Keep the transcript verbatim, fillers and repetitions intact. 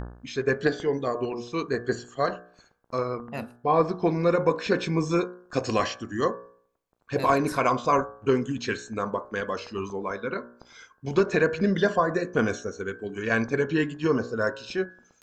işte depresyon, daha doğrusu depresif hal e, Evet. bazı konulara bakış açımızı katılaştırıyor. Hep aynı Evet. karamsar döngü içerisinden bakmaya başlıyoruz olaylara. Bu da terapinin bile fayda etmemesine sebep oluyor. Yani terapiye gidiyor mesela kişi.